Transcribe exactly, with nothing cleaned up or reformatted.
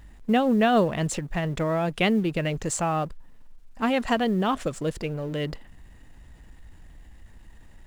"No, no," answered Pandora, again beginning to sob. "I have had enough of lifting the lid."